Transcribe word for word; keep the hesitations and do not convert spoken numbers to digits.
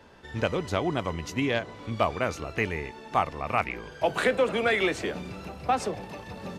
De dotze a una del migdia veuràs la tele per la ràdio. Objetos de una iglesia. Paso.